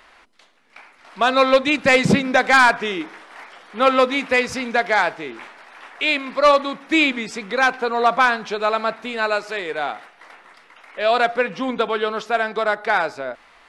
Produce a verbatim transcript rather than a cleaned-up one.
Ma non lo dite ai sindacati, non lo dite ai sindacati. Improduttivi, si grattano la pancia dalla mattina alla sera e ora per giunta vogliono stare ancora a casa.